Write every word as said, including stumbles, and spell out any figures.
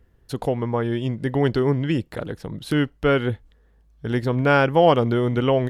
så kommer man ju in, det går inte att undvika liksom. Super liksom närvarande under lång